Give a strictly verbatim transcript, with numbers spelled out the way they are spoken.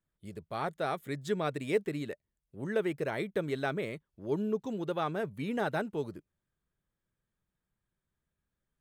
இது பார்த்தா ஃபிரிட்ஜ் மாதிரியே தெரியல, உள்ள வைக்கிற ஐட்டம் எல்லாமே ஒன்னுக்கும் உதவாம வீணா தான் போகுது.